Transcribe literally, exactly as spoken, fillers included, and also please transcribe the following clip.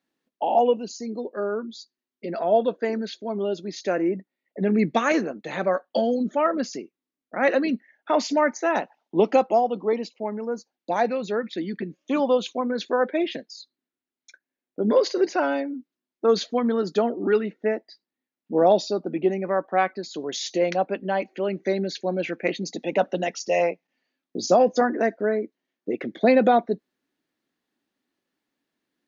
all of the single herbs in all the famous formulas we studied, and then we buy them to have our own pharmacy, right? I mean, how smart's that? Look up all the greatest formulas, buy those herbs so you can fill those formulas for our patients. But most of the time, those formulas don't really fit. We're also at the beginning of our practice, so we're staying up at night filling famous formulas for patients to pick up the next day. Results aren't that great. They complain about the